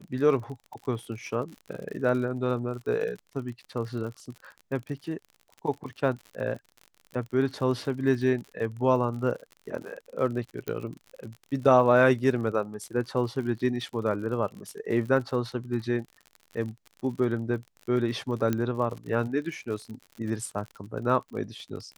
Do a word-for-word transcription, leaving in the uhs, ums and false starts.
biliyorum hukuk okuyorsun şu an. E, ilerleyen dönemlerde e, tabii ki çalışacaksın. Ya peki hukuk okurken e, ya böyle çalışabileceğin e, bu alanda yani örnek veriyorum e, bir davaya girmeden mesela çalışabileceğin iş modelleri var. Mesela evden çalışabileceğin e, bu bölümde böyle iş modelleri var mı? Yani ne düşünüyorsun ilerisi hakkında? Ne yapmayı düşünüyorsun?